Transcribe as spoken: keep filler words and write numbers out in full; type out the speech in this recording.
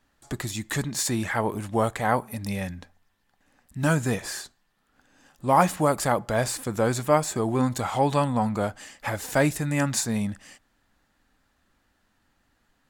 because you couldn't see how it would work out in the end. Know this: life works out best for those of us who are willing to hold on longer, have faith in the unseen,